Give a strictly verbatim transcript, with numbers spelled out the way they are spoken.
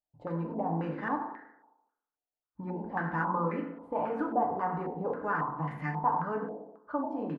cho những đam mê khác. Những khám phá mới sẽ giúp bạn làm việc hiệu quả và sáng tạo hơn, không chỉ